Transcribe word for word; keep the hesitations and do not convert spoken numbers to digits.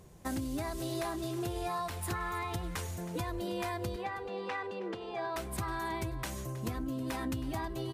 Yummy, yummy, yummy meal time. Yummy, yummy, yummy, yummy meal time. Yummy, yummy, yummy.